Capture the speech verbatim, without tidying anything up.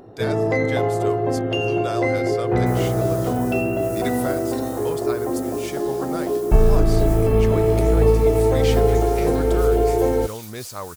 Dazzling gemstones. Blue Nile has something she'll adore. Need it fast? Most items can ship overnight. Plus, enjoy guaranteed free shipping and returns. Don't miss our